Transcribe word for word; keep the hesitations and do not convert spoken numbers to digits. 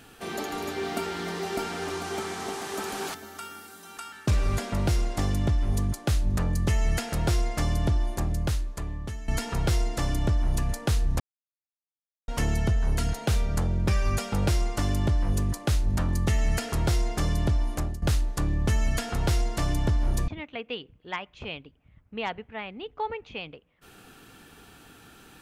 Like చేయండి, మీ అభిప్రాయాన్ని comment చేయండి.